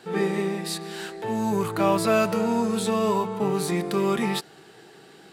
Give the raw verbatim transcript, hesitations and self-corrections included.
Por causa dos opositores.